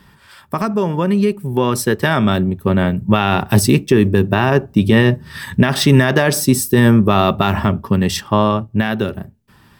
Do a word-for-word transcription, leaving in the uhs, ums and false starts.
فقط به عنوان یک واسطه عمل میکنن و از یک جای به بعد دیگه نقشی نه در سیستم و برهم کنش ها ندارن.